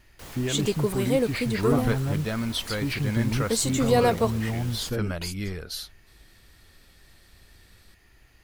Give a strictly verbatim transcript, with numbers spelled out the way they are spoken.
Je découvrirai le prix du bonheur. Et si tu viens n'importe où.